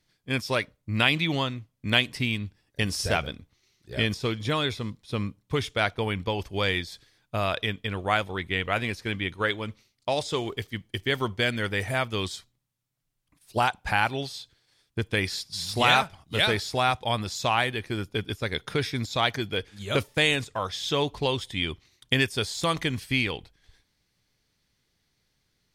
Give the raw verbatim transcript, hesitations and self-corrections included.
And it's like ninety-one, nineteen, and seven. Yep. And so generally there's some some pushback going both ways uh, in, in a rivalry game. But I think it's going to be a great one. Also, if, you, if you've ever been there, they have those flat paddles that they slap yeah, that yeah. they slap on the side because it's like a cushion side because the, yep. the fans are so close to you. And it's a sunken field.